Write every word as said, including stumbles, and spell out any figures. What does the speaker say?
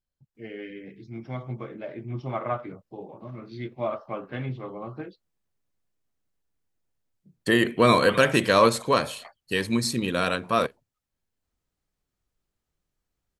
eh, es mucho más, compa- la- es mucho más rápido el juego, ¿no? No sé si juegas al tenis o lo conoces. Sí, bueno, he practicado squash, que es muy similar al pádel.